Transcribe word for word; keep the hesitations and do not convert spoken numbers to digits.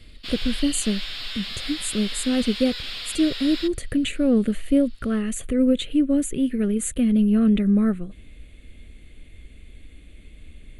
The professor, intensely excited yet still able to control the field glass through which he was eagerly scanning yonder marvel.